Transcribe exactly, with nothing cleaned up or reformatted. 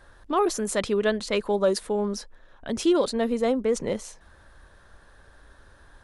Morrison said he would undertake all those forms, and he ought to know his own business.